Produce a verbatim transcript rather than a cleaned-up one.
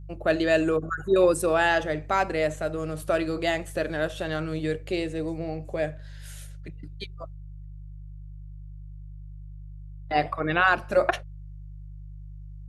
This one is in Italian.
Comunque a livello mafioso, eh, cioè il padre è stato uno storico gangster nella scena newyorkese comunque. Quindi, tipo, ecco, un altro.